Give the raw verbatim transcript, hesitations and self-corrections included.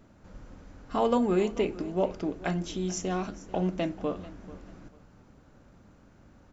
How long will it take to walk to Ang Chee Sia Ong Temple?